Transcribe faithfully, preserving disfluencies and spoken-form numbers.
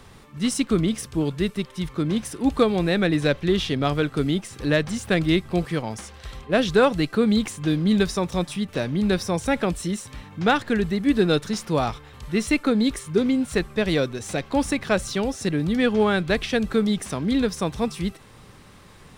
D C Comics pour Detective Comics ou comme on aime à les appeler chez Marvel Comics, la distinguée concurrence. L'âge d'or des comics de mille neuf cent trente-huit à mille neuf cent cinquante-six marque le début de notre histoire. D C Comics domine cette période. Sa consécration, c'est le numéro un d'Action Comics en mille neuf cent trente-huit